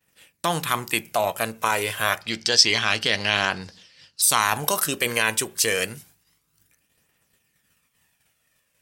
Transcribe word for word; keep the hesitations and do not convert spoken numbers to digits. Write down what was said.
ต้องทำติดต่อกันไปหากหยุดจะเสียหายแก่งานสามก็คือเป็นงานฉุกเฉิน